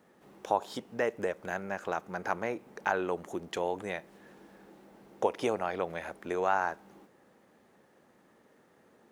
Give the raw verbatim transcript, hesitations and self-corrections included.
พอคิดได้แบบนั้นนะครับมันทำให้อารมณ์คุณโจ๊กเนี่ยกดเกี้ยวน้อยลงไหมครับหรือว่า